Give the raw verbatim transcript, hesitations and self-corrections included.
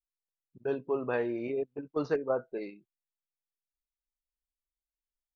बिल्कुल भाई, ये बिल्कुल सही बात कही।